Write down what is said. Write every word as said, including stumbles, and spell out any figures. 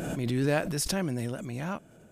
let me do that this time, and they let me out.